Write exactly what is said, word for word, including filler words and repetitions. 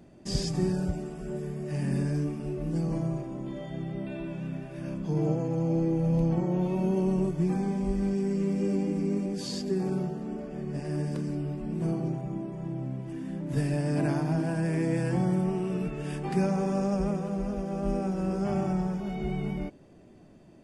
Still and know, oh, be still and know that I am God.